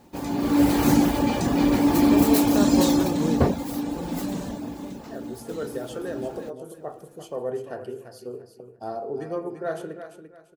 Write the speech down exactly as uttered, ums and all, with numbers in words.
বুঝতে পারছি, আসলে মত পার্থক্য সবারই থাকে, আর অভিভাবকরা আসলে